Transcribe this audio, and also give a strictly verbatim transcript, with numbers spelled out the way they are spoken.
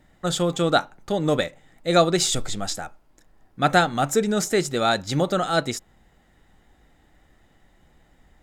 の象徴だと述べ、笑顔で試食しました。また、祭りのステージでは地元のアーティスト